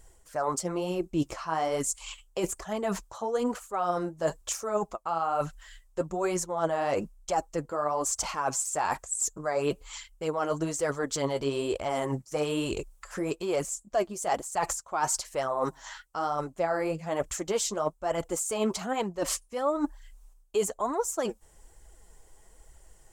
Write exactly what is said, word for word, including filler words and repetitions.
film to me because it's kind of pulling from the trope of the boys want to get the girls to have sex, right? They want to lose their virginity, and they create, it's like you said, a sex quest film, um, very kind of traditional, but at the same time, the film is almost like